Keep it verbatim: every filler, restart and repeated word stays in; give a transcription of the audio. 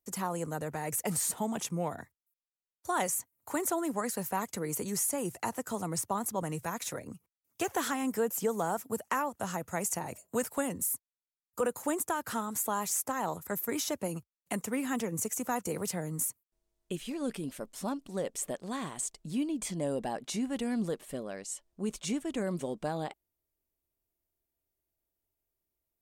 Italian leather bags, and so much more. Plus, Quince only works with factories that use safe, ethical, and responsible manufacturing. Get the high-end goods you'll love without the high price tag with Quince. Go to quince.com slash style for free shipping and three sixty-five day returns. If you're looking for plump lips that last, you need to know about Juvederm lip fillers. With Juvederm Volbella